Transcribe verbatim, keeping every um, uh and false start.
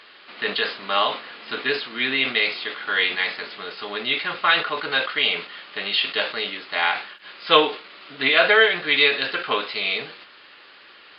than just milk. So this really makes your curry nice and smooth. So when you can find coconut cream, then you should definitely use that. So the other ingredient is the protein.